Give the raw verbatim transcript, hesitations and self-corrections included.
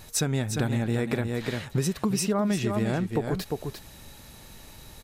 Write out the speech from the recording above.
Jsem je, Daniel Jäger. Vizitku vysíláme živě, pokud... pokud